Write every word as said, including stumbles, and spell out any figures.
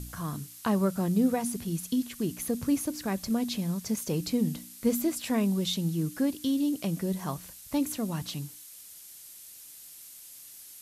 com. I work on new recipes each week, so please subscribe to my channel to stay tuned. This is Trang wishing you good eating and good health. Thanks for watching.